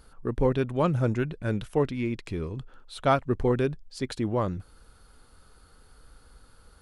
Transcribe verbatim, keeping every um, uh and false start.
reported one hundred forty-eight killed. Scott reported sixty-one.